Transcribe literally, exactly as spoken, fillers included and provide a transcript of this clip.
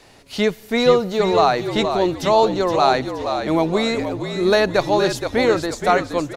He filled your life. He controlled your life. And when we let the Holy Spirit start controlling